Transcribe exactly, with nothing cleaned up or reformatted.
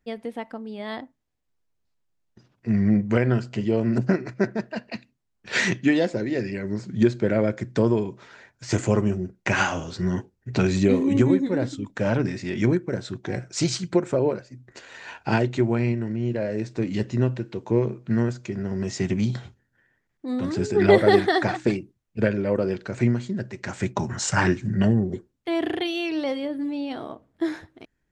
Y es de esa comida. Mm, Bueno, es que yo no- yo ya sabía, digamos, yo esperaba que todo se forme un caos, ¿no? Entonces yo, yo voy por azúcar, decía, yo voy por azúcar. Sí, sí, por favor, así. Ay, qué bueno, mira esto. Y a ti no te tocó, no es que no me serví. Mm. Entonces, la hora del café, era la hora del café. Imagínate, café con sal, no. Terrible, Dios mío.